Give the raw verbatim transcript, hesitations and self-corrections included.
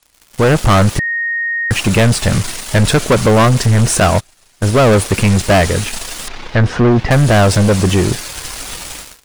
Whereupon Theseus marched against him, and took what belonged to himself, as well as the king's baggage, and slew ten thousand of the Jews.